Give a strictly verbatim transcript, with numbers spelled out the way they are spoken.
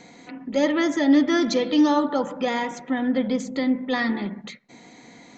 There was another jetting out of gas from the distant planet.